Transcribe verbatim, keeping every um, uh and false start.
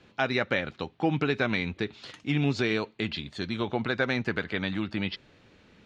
ha riaperto completamente il museo egizio. Dico completamente perché negli ultimi